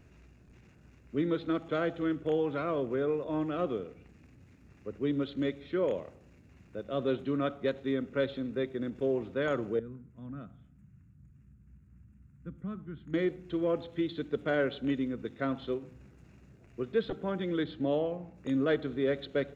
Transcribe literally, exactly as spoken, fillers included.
We must not try to impose our will on others, but we must make sure that others do not get the impression they can impose their will on us. The progress made towards peace at the Paris meeting of the Council was disappointingly small in light of the expectations